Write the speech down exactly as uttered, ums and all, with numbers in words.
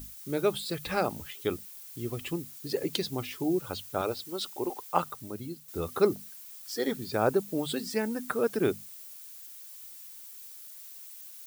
مےٚ گوٚو سٮ۪ٹھاہ مُشکل یہ وٕچھن ز أکس مشہوٗر ہسپتالس منٛز کوٚرکھ اکھ مریض دٲخل صرف زیادٕ پونٛسہٕ زیننہٕ خٲطرٕ۔